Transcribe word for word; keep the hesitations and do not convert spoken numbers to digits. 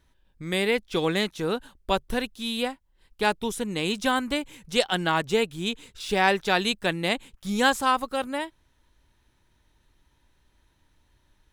मेरे चौलें च पत्थर की ऐ? क्या तुस नेईं जानदे जे अनाजै गी शैल चाल्ली कन्नै कि'यां साफ करना ऐ?